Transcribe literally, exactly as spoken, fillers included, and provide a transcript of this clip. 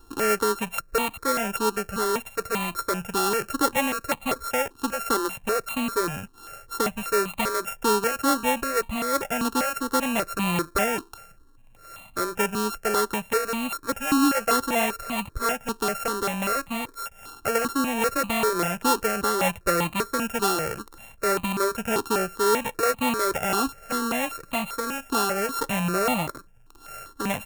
or there's a basket into the place between twenty to get them into headset to the solid season. Surfaces damaged students will be repaired and going to get a maximum break. On good news for local students, returning the revitalized Kent Park with their Sunday markets, launching a Little Berry Market down by Lake Ferguson today. There will be multicultural food, local made art, homeless, fashion, flowers, and more. Next